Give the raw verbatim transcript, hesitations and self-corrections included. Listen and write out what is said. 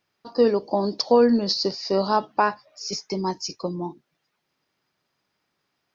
Que le contrôle ne se fera pas systématiquement.